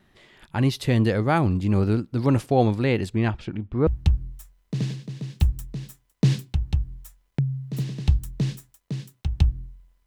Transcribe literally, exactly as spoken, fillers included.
And he's turned it around. You know, the, the run of form of late has been absolutely brilliant.